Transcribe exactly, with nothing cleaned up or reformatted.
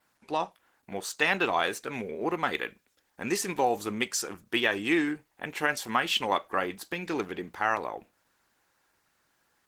more standardized and more automated, and this involves a mix of B A U and transformational upgrades being delivered in parallel.